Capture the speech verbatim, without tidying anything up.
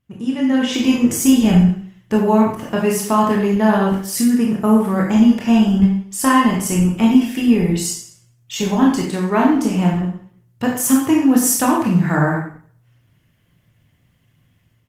Even though she didn't see him, the warmth of his fatherly love soothing over any pain, silencing any fears. She wanted to run to him, but something was stopping her.